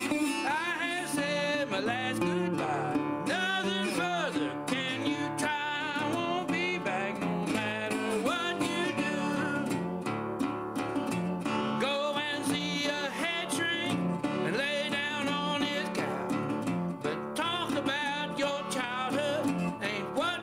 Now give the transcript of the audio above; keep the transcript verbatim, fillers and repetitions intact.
I have said my last goodbye. Nothing further can you try. I won't be back no matter what you do. Go and see a head shrink and lay down on his couch. But talk about your childhood ain't what